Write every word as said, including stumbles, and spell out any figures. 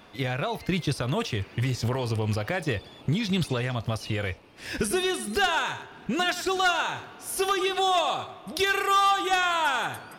и орал в три часа ночи, весь в розовом закате, нижним слоям атмосферы. «Звезда нашла своего героя!»